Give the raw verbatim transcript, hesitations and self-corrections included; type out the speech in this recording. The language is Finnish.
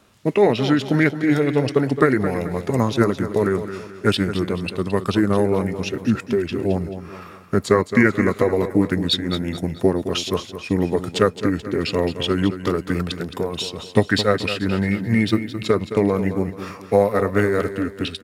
Mutta on se siis, kun miettii ihan jo tämmöistä niin pelimaailmaa, että onhan sielläkin paljon esiintyy tämmöistä, että vaikka siinä ollaan niin kuin se yhteisö on, että sä oot tietyllä tavalla kuitenkin siinä niin kuin porukassa, sulla on vaikka chat-yhteys auki, sä juttelet ihmisten kanssa. Toki sä et ole siinä, niin, niin sä, sä et ole tuollain niin kuin A R V R-tyyppisesti